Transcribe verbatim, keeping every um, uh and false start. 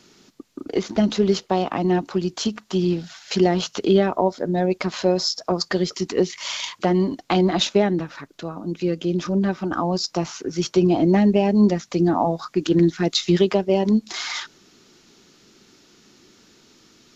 ist natürlich bei einer Politik, die vielleicht eher auf America First ausgerichtet ist, dann ein erschwerender Faktor. Und wir gehen schon davon aus, dass sich Dinge ändern werden, dass Dinge auch gegebenenfalls schwieriger werden.